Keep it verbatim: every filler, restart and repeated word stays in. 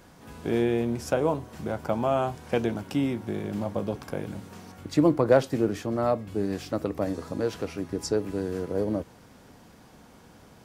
וניסיון בהקמה, חדר נקי ומעבדות כאלה. את שמעון פגשתי לראשונה בשנת אלפיים וחמש, כאשר התייצב לרעיון